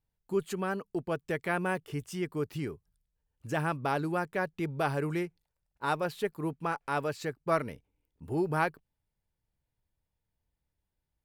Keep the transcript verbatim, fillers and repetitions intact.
कुचमान उपत्यकामा खिचिएको थियो, जहाँ बालुवाका टिब्बाहरूले आवश्यक रूपमा आवश्यक पर्ने भूभाग